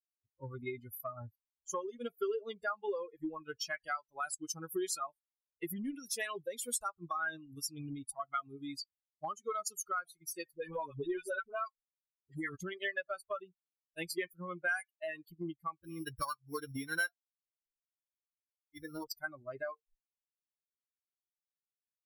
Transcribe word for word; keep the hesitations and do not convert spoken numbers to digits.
over the age of five. So I'll leave an affiliate link down below if you wanted to check out The Last Witch Hunter for yourself. If you're new to the channel, thanks for stopping by and listening to me talk about movies. Why don't you go down and subscribe so you can stay up to date with all the videos that I put out. If you're a returning Internet Best Buddy, thanks again for coming back and keeping me company in the dark void of the internet. Even though it's kind of light out.